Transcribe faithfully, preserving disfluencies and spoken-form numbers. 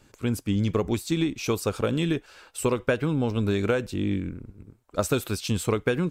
В принципе, и не пропустили, счет сохранили. сорок пять минут можно доиграть, и остается в течение сорок пять минут.